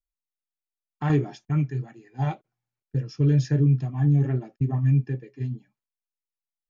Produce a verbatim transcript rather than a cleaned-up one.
Hay bastante variedad, pero suelen ser un tamaño relativamente pequeño.